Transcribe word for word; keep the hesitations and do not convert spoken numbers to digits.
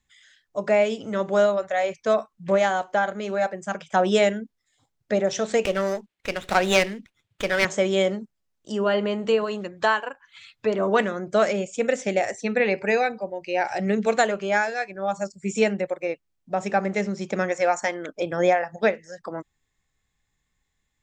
ok, no puedo contra esto, voy a adaptarme y voy a pensar que está bien, pero yo sé que no, que no está bien, que no me hace bien. Igualmente voy a intentar, pero bueno, ento- eh, siempre, se le, siempre le prueban como que a- no importa lo que haga, que no va a ser suficiente, porque básicamente es un sistema que se basa en, en odiar a las mujeres. Entonces, como